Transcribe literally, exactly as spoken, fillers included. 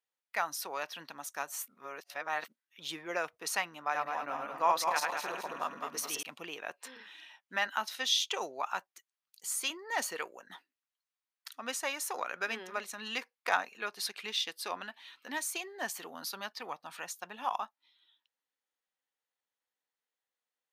så. Jag tror inte man ska hjula upp i sängen varje morgon och gapskratta för då kommer man bli besviken på livet. Men att förstå att sinnesron, om vi säger så, det behöver mm. inte vara liksom lycka, det låter så klyschigt så, men den här sinnesron som jag tror att de flesta vill ha,